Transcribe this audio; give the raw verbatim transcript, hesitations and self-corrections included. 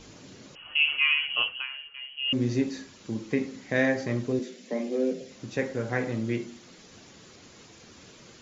Visits to take hair samples from her to check her height and weight.